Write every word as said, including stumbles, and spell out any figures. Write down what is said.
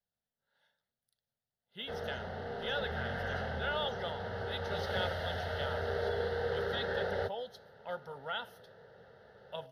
He's down. The other guy's down. They're all gone. They just got a bunch of guys. You think that the Colts are bereft of